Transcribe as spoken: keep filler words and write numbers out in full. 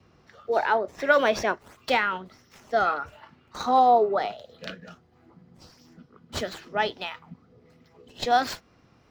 or I will throw myself down the hallway. Just right now. Just